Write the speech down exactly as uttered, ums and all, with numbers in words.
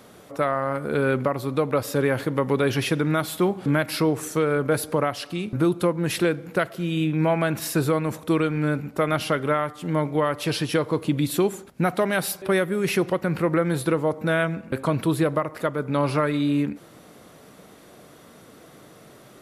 Ta bardzo dobra seria, chyba bodajże siedemnastu meczów bez porażki. Był to, myślę, taki moment sezonu, w którym ta nasza gra mogła cieszyć oko kibiców. Natomiast pojawiły się potem problemy zdrowotne, kontuzja Bartka Bednoża i